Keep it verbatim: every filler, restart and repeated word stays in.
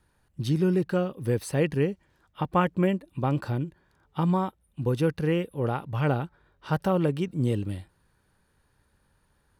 ᱡᱤᱞᱳ ᱞᱮᱠᱟ ᱳᱭᱮᱵᱽᱥᱟᱭᱤᱴ ᱨᱮ ᱮᱯᱟᱨᱴᱢᱮᱱᱴ ᱵᱟᱝᱠᱷᱟᱱ ᱟᱢᱟᱜ ᱵᱟᱡᱮᱴ ᱨᱮ ᱚᱲᱟᱜ ᱵᱷᱟᱲᱟ ᱦᱟᱛᱟᱣ ᱞᱟᱹᱜᱤᱫ ᱧᱮᱞ ᱢᱮ ᱾